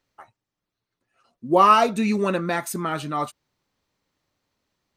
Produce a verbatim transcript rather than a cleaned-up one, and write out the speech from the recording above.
Why do you want to maximize your knowledge?